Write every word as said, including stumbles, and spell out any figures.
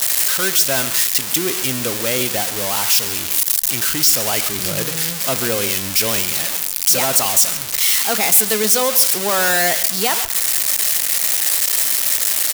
encourage them to do it in the way that will actually increase the likelihood mm-hmm. of really enjoying it. So yep. that's awesome. Okay, so the results were, yep.